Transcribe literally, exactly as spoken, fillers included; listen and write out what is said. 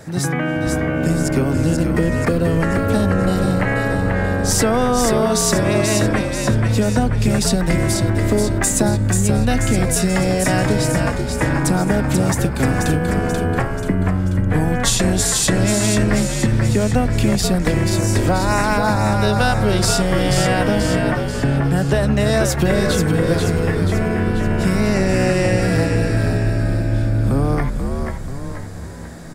This, this, things go a little bit better when you plan it. So, so say your location is focused on communicating. I just time and place to come through. Won't you share me? Your location is vibe, the vibration. Nothing else but you. Yeah.